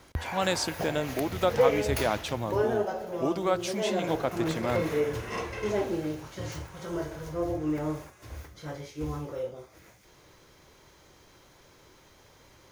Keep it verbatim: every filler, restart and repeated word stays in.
청안했을 때는 모두 다 다윗에게 아첨하고 모두가 충신인 것 같았지만 회장님이 박철수 포장마차 그런 거 보면 저 아저씨 용한 거예요.